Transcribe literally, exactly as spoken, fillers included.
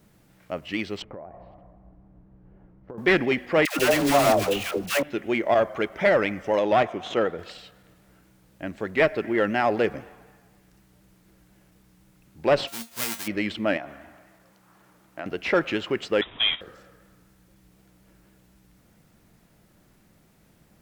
of Jesus Christ. Forbid, we pray, that anyone should think that we are preparing for a life of service and forget that we are now living. Bless, we pray, these men and the churches which they serve.